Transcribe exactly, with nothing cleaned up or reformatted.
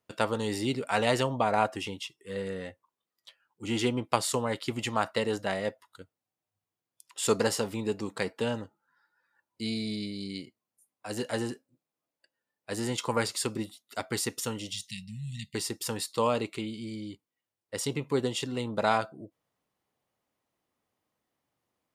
eu tava no exílio. Aliás, é um barato, gente. É... O G G me passou um arquivo de matérias da época sobre essa vinda do Caetano. E às vezes, às vezes, às vezes a gente conversa aqui sobre a percepção de ditadura, a percepção histórica, e, e é sempre importante lembrar o